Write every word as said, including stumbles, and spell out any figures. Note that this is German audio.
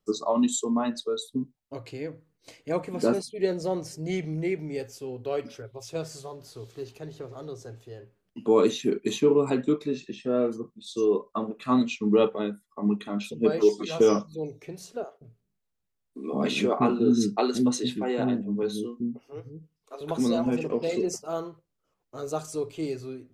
Das ist auch nicht so meins, weißt du? Okay. Ja, okay, was Das, hörst du denn sonst neben, neben jetzt so Deutschrap? Was hörst du sonst so? Vielleicht kann ich dir was anderes empfehlen. boah, ich, ich höre halt wirklich, ich höre wirklich so amerikanischen Rap, einfach amerikanischen Zum Hip-Hop. Beispiel Ich hast du höre, so einen Künstler. boah, ich höre alles, alles, was ich feiere, einfach, weißt du? Mhm. Also Guck machst mal, du dann einfach höre so ich eine auch so, Playlist an und dann sagst du, okay, so